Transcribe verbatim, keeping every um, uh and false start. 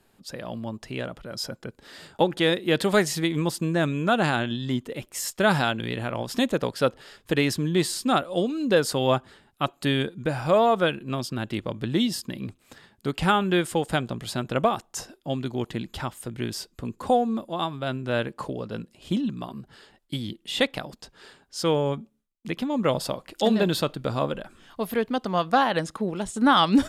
säga, och montera på det sättet. Och eh, jag tror faktiskt vi måste nämna det här lite extra här nu i det här avsnittet också, att för dig som lyssnar, om det är så att du behöver någon sån här typ av belysning, då kan du få femton procent rabatt om du går till kaffebrus punkt com och använder koden Hillman i checkout. Så det kan vara en bra sak, om Eller? det är nu så att du behöver det. Och förutom att de har världens coolaste namn